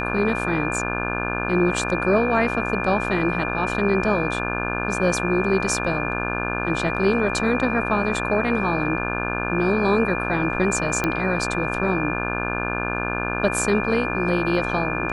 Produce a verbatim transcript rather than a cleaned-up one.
Queen of France, in which the girl wife of the Dauphin had often indulged, was thus rudely dispelled, and Jacqueline returned to her father's court in Holland, no longer crowned princess and heiress to a throne, but simply Lady of Holland.